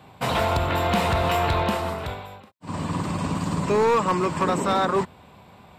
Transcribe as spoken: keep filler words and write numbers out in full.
तो हम लोग थोड़ा सा रुक